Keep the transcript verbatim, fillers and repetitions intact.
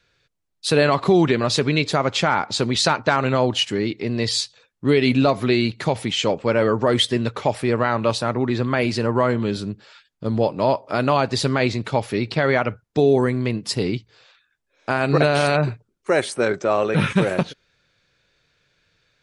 So then I called him and I said, we need to have a chat. So we sat down in Old Street in this really lovely coffee shop where they were roasting the coffee around us and had all these amazing aromas and, and whatnot. And I had this amazing coffee. Kerry had a boring mint tea. And fresh, uh, fresh though, darling, fresh.